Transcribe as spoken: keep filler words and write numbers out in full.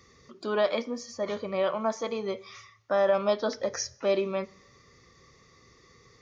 es necesario generar una serie de parámetros experimentales